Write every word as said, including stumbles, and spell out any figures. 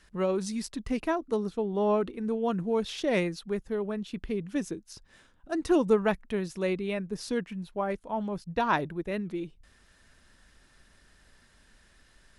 Rose used to take out the little lord in the one-horse chaise with her when she paid visits, until the rector's lady and the surgeon's wife almost died with envy.